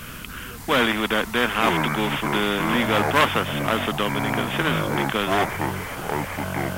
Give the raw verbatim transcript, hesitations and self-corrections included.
Well, he would then have to go through the legal process as a Dominican citizen, because